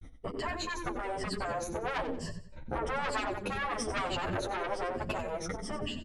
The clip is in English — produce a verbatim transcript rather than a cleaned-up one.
It touches the brains as well as the minds, and draws on the carer's leisure as well as over the carer's consumption.